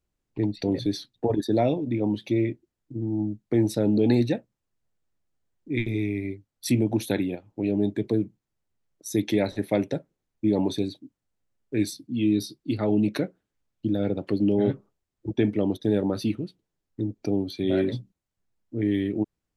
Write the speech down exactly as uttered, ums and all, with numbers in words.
Sí, Entonces, por ese lado, digamos que mm, pensando en ella, eh, sí me gustaría. Obviamente, pues sé que hace falta, digamos, es, es, y es hija única y la verdad, pues no ujú, contemplamos tener más hijos. Entonces, vale. eh,